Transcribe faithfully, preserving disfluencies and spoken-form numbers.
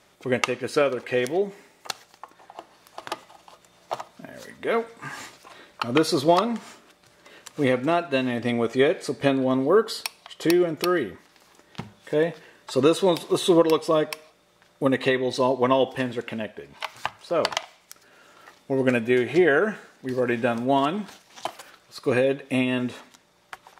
We're going to take this other cable. There we go. Now this is one we have not done anything with yet, so pin one works, two and three. Okay, so this one's this is what it looks like when the cables all when all pins are connected. So what we're going to do here, we've already done one. Let's go ahead and